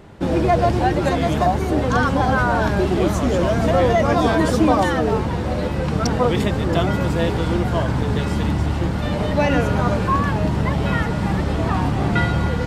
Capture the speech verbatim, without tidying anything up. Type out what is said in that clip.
Welche Tankgesellschaft so eine Frau?